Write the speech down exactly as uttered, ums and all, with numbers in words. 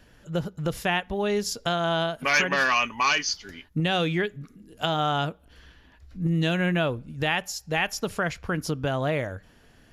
The the Fat Boys. Uh, Nightmare Freddy... on My Street. No, you're. Uh, no, no, no. That's that's the Fresh Prince of Bel-Air.